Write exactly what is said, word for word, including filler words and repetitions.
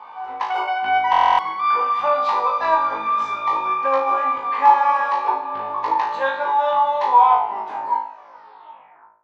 Confront your enemies and avoid them when you can. Take a little walk.